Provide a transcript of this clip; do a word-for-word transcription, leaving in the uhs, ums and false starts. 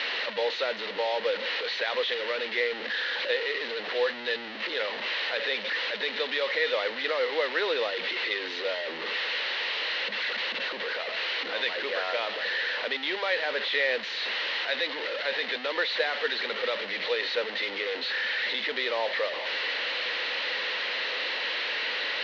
on both sides of the ball, but establishing a running game is important. And you know, I think I think they'll be okay though. I, you know, who I really like is um, Cooper Kupp. I think oh Cooper God. Kupp. I mean, you might have a chance. I think I think the number Stafford is going to put up if he plays seventeen games, he could be an all-pro.